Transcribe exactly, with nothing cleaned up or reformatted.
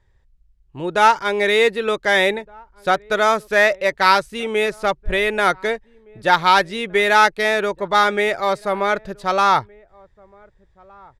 मुदा अङ्ग्रेजलोकनि सत्रह सय एकासीमे सफ्रेनक जहाजी बेड़ाकेँ रोकबामे असमर्थ छलाह।